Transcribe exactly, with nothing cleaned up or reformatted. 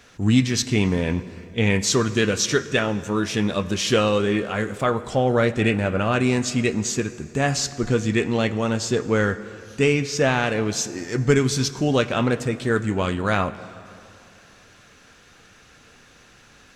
Regis came in and sort of did a stripped down version of the show. They, I, if I recall right, they didn't have an audience. He didn't sit at the desk because he didn't like want to sit where Dave sat. It was, but it was this cool, like, I'm going to take care of you while you're out.